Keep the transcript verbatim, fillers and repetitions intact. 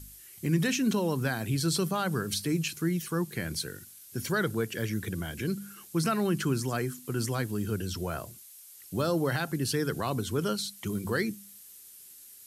In addition to all of that, he's a survivor of stage three throat cancer, the threat of which, as you can imagine, was not only to his life, but his livelihood as well. Well, we're happy to say that Rob is with us, doing great.